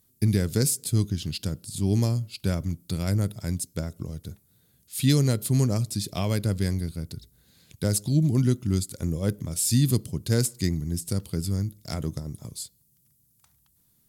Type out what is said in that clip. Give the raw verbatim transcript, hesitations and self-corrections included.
In der westtürkischen Stadt Soma sterben dreihunderteins Bergleute. vierhundertfünfundachtzig Arbeiter werden gerettet. Das Grubenunglück löst erneut massive Proteste gegen Ministerpräsident Erdogan aus.